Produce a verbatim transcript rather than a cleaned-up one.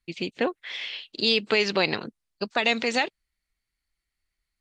Visito. Y pues bueno, para empezar,